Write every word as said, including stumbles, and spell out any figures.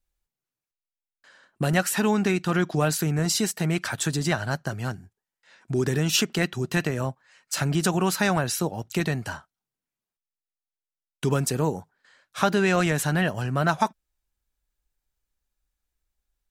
만약 새로운 데이터를 구할 수 있는 시스템이 갖춰지지 않았다면 모델은 쉽게 도태되어 장기적으로 사용할 수 없게 된다. 두 번째로, 하드웨어 예산을 얼마나 확